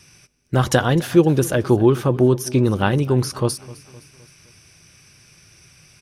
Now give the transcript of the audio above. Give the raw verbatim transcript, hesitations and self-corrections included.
Nach der Einführung des Alkoholverbots gingen Reinigungskosten